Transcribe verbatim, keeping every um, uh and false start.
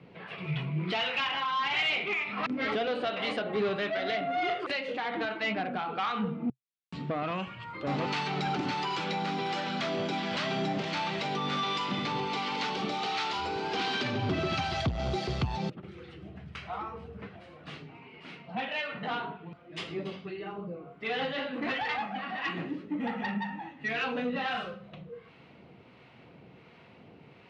चल कर रहा है। चलो सब्जी सब्जी धोते पहले से स्टार्ट करते हैं घर का काम। बारह ये तो खुल जाओ तेरा से तेरा खुल जाओ।